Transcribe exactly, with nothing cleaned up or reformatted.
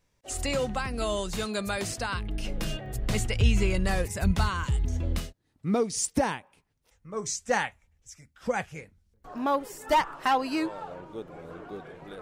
Steel Bangles, younger Mo Stack, Mister Easy and Notes and Bad. Mo Stack, Mo Stack, let's get cracking. Mo Stack, how are you? Oh, I'm good, man, I'm good.